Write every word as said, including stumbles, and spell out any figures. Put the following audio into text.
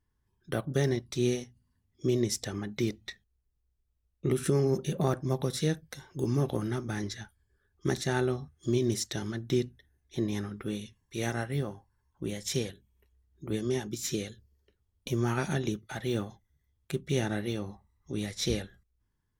dok bene tye minista madit. Lucung i ot moko cik gumoko Nabbanja macalo minista madit i nino dwe pyeraryo wiye acel dwe me abicel i mwaka alip aryo ki pyeraryo wiye acel.